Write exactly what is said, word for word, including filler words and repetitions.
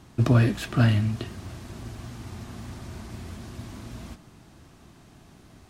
The boy explained.